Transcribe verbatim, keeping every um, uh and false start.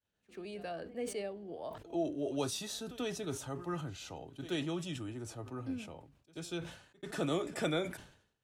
主义的那些我我我我其实对这个词儿不是很熟，就对优绩主义这个词儿不是很熟，就是可能可能